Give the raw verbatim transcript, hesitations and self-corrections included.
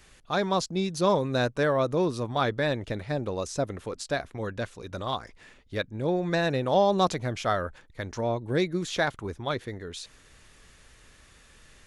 I must needs own that there are those of my band can handle a seven-foot staff more deftly than I, yet no man in all Nottinghamshire can draw a grey goose shaft with my fingers.